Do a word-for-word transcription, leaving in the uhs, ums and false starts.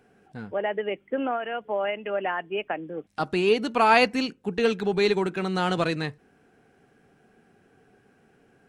പോലെ അത് വെക്കുന്ന ഓരോ പോയിന്റ് പോലെ ആദ്യമേ കണ്ടു. അപ്പൊ ഏത് പ്രായത്തിൽ കുട്ടികൾക്ക് മൊബൈൽ കൊടുക്കണം എന്നാണ് പറയുന്നത്?